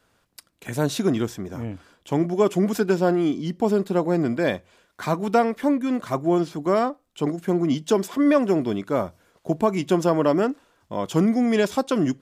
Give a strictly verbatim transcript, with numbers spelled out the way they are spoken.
계산식은 이렇습니다. 음. 정부가 종부세 대산이 이 퍼센트라고 했는데 가구당 평균 가구원 수가 전국 평균 이 점 삼 명 정도니까 곱하기 이 점 삼을 하면 어, 전 국민의 사 점 육